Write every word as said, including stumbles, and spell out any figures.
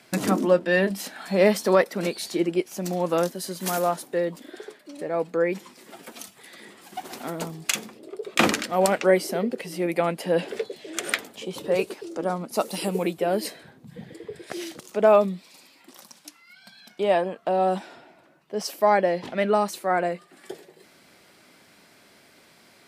A couple of birds. He has to wait till next year to get some more though. This is my last bird that I'll breed. Um, I won't race him because he'll be going to Chesapeake, but um, it's up to him what he does. But um, yeah, uh, this Friday, I mean last Friday,